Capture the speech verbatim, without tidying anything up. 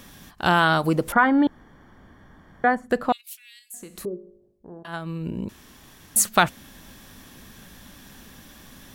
uh, with the Prime Minister at the conference. It was um,